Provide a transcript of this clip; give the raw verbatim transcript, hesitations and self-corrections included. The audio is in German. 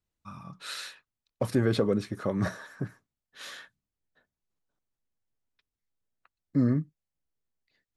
Ah, auf den wäre ich aber nicht gekommen. Mhm.